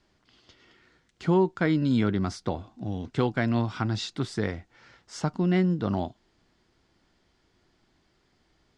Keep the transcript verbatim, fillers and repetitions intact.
教会によりますと、教会の話として昨年度の